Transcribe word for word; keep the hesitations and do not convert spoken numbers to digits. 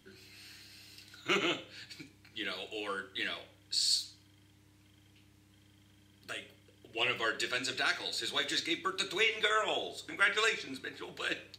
you know, or, you know, like one of our defensive tackles, his wife just gave birth to twin girls. Congratulations, Mitchell, but